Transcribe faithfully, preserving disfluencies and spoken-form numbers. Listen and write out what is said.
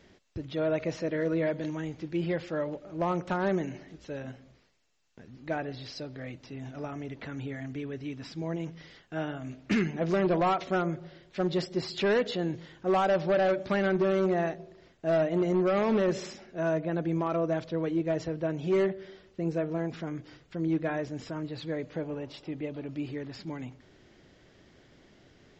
It's a joy, like I said earlier. I've been wanting to be here for a long time, and it's a God is just so great to allow me to come here and be with you this morning. Um, I've learned a lot from from just this church, and a lot of what I plan on doing at, uh, in, in Rome is uh, going to be modeled after what you guys have done here, things I've learned from, from you guys, and so I'm just very privileged to be able to be here this morning.